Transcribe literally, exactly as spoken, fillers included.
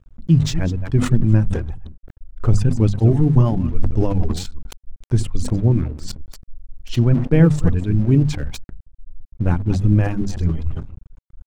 Each had a different method. Cosette was overwhelmed with blows. This was the woman's. She went barefooted in winter. That was the man's doing.